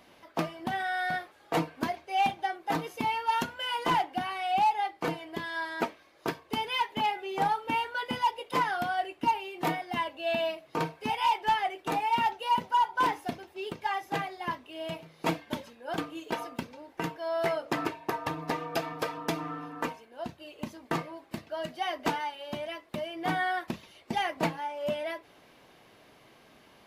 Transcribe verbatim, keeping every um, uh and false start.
मरते दम तक सेवा में लगाए रखना, तेरे प्रेमियों में मन लगता और कहीं न लगे, तेरे द्वार के आगे बाबा सब फीका सा लगे। भजनों की इस भूख को, भजनों की इस भूख को जगाए रखना, जगाए रख